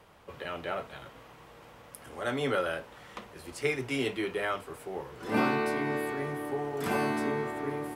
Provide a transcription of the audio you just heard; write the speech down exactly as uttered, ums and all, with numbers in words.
up, down, down, up, down. And what I mean by that is if you take the D and do it down for four. One, two, three, four, one, two, three,